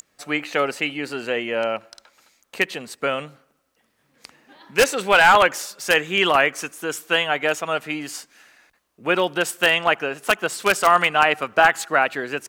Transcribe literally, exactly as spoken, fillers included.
Last week showed us he uses a uh, kitchen spoon. This is what Alex said he likes. It's this thing, I guess, I don't know if he's whittled this thing, like the, it's like the Swiss Army knife of back scratchers. It's